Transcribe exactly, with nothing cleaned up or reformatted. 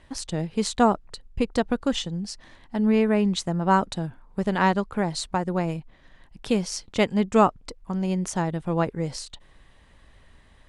Past her, he stopped, picked up her cushions, and rearranged them about her, with an idle caress by the way. A kiss gently dropped on the inside of her white wrist.